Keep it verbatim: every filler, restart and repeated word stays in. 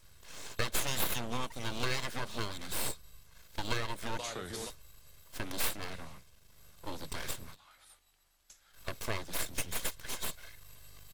that says to walk in the light of your holiness, the light of your truth, from this night on, all the days of my life. I pray this in Jesus' precious name.